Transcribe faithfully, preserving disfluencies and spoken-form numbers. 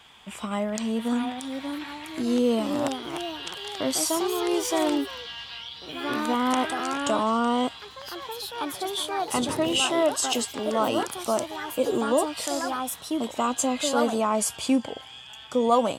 Fire Haven? Fire Haven? Yeah. yeah. For some reason, that dot... I'm pretty sure it's, I'm pretty just, sure light, it's just light, but it looks like that's actually the eye's pupil, glowing.